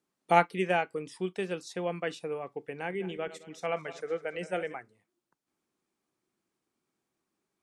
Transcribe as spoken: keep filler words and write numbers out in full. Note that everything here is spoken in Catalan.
Va cridar a consultes el seu ambaixador a Copenhaguen i va expulsar l'ambaixador danès d'Alemanya.